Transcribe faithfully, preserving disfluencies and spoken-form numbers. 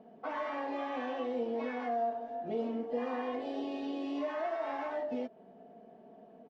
علينا من تحيات